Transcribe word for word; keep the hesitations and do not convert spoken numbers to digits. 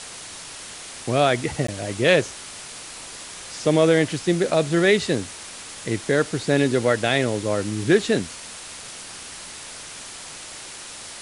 Well, I, I guess. Some other interesting observations. A fair percentage of our dinos are musicians.